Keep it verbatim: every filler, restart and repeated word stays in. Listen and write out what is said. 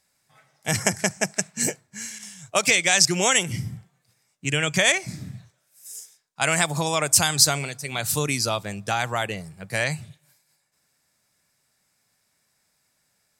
Okay, guys, good morning. You doing okay? I don't have a whole lot of time, so I'm going to take my footies off and dive right in, okay?